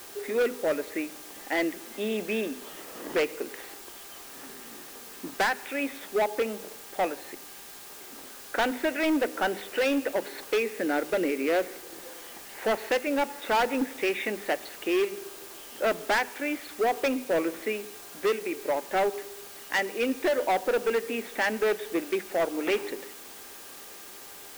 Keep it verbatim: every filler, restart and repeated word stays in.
fuel policy and E V vehicles. Battery swapping policy. Considering the constraint of space in urban areas, for setting up charging stations at scale, a battery swapping policy will be brought out and interoperability standards will be formulated.